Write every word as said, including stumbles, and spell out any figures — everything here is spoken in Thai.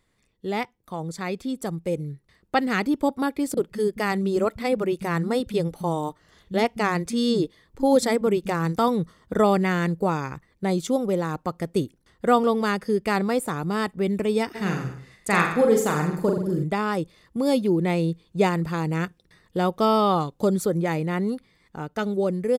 และของใช้ที่จำเป็นปัญหาที่พบมากที่สุดคือการมีรถให้บริการไม่เพียงพอและการที่ผู้ใช้บริการต้องรอนานกว่าในช่วงเวลาปกติรองลงมาคือการไม่สามารถเว้นระยะห่างจากผู้โดยสารคนอื่นได้เมื่ออยู่ในยานพาหนะแล้วก็คนส่วนใหญ่นั้นกังวลเรื่อง